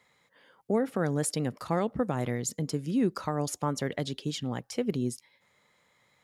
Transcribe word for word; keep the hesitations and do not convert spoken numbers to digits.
Or for a listing of Carle providers and to view Carle-sponsored educational activities,